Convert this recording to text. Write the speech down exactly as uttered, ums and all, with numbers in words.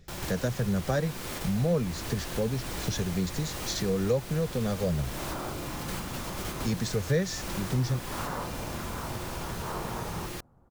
Κατάφερε να πάρει μόλις τρεις πόντους στο σερβίς της σε ολόκληρο τον αγώνα. Οι επιστροφές λειτουργούσαν